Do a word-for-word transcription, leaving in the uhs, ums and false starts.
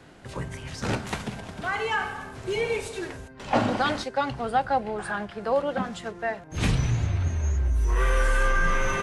Maria, biri düştü. Buradan çıkan koza kabuğu sanki doğrudan çöpe.